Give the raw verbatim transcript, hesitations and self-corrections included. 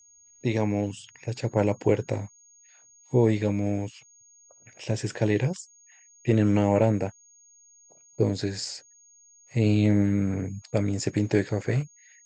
digamos, la chapa de la puerta o digamos las escaleras tienen una baranda. Entonces, em, también se pintó de café